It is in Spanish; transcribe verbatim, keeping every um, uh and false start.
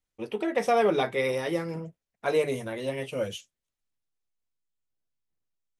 ¿Tú crees que sea de verdad que hayan alienígenas que hayan hecho eso?